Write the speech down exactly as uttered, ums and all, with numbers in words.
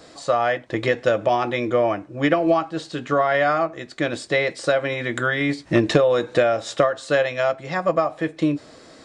side to get the bonding going. We don't want this to dry out. It's going to stay at seventy degrees until it uh, starts setting up. You have about fifteen